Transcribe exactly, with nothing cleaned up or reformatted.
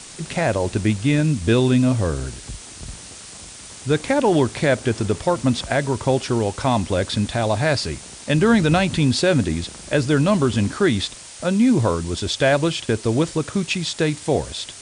cattle to begin building a herd. The cattle were kept at the department's agricultural complex in Tallahassee, and during the nineteen seventies, as their numbers increased, a new herd was established at the Withlacoochee State Forest.